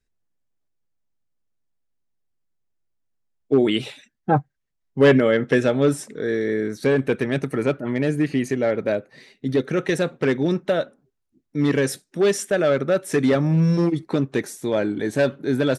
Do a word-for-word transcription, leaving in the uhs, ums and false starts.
Uy, bueno, empezamos eh, eso de entretenimiento, pero esa también es difícil, la verdad. Y yo creo que esa pregunta, mi respuesta, la verdad, sería muy contextual. Esa es de las